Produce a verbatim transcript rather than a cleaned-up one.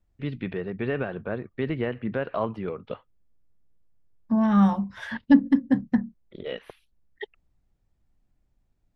Bir bibere, bire berber, beri gel biber al diyordu. Wow. Yes.